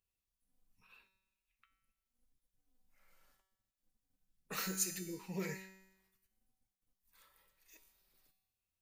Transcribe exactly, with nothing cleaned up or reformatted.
C'est tout, ouais.